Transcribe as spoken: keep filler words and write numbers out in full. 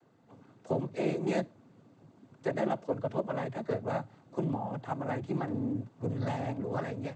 ผมเองเนี่ยจะได้รับผลกระทบอะไรถ้าเกิดว่าคุณหมอทำอะไรที่มันรุนแรงหรืออะไรเงี้ย